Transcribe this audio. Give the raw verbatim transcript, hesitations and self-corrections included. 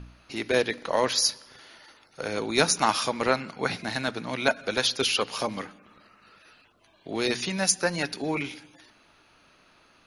يبارك عرس ويصنع خمرا، واحنا هنا بنقول لا بلاش تشرب خمر. وفي ناس تانية تقول